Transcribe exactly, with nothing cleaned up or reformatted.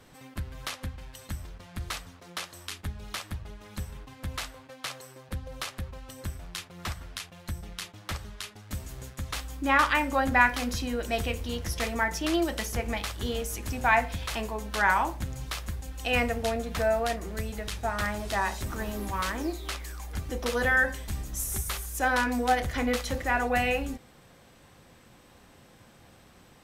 Now I'm going back into Makeup Geek's Dirty Martini with the Sigma E sixty-five Angled Brow. And I'm going to go and redefine that green line. The glitter somewhat kind of took that away.